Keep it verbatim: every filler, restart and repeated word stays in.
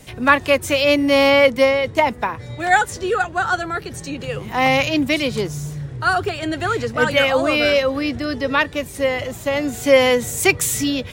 Markets in uh, the Tampa. Where else do you? What other markets do you do? Uh, in villages. Oh, okay, in the villages. Well, uh, you're all we over. we do the markets uh, since uh, six